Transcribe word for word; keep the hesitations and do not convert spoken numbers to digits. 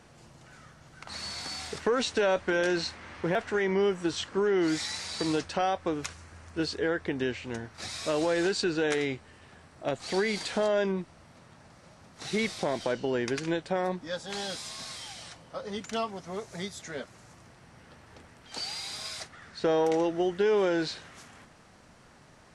The first step is we have to remove the screws from the top of this air conditioner. By the way, this is a a three ton heat pump, I believe, isn't it, Tom? Yes, it is. A heat pump with heat strip. So what we'll do is